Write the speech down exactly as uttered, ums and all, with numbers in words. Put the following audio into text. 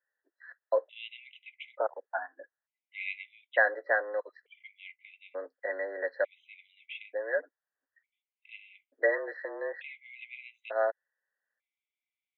O kendi kendine oluşturduğun emeğiyle çalıştığını demiyorum. Benim düşündüğüm şey daha